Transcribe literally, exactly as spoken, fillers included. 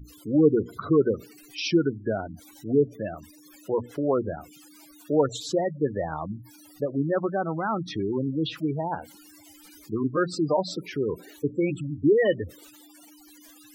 would have, could have, should have done with them or for them, or said to them that we never got around to and wish we had. The reverse is also true. The things we did